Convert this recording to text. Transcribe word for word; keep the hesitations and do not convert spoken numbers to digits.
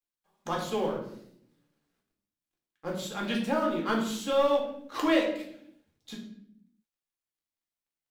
My sword. I'm just, I'm just telling you, I'm so quick to